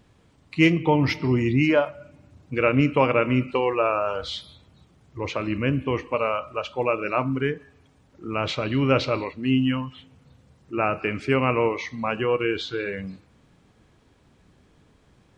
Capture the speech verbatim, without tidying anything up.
¿Quién construiría granito a granito las, los alimentos para las colas del hambre, las ayudas a los niños, la atención a los mayores en,